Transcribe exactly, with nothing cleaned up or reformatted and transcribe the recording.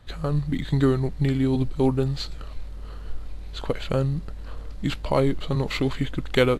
can, but you can go in nearly all the buildings. It's quite fun. These pipes, I'm not sure if you could get up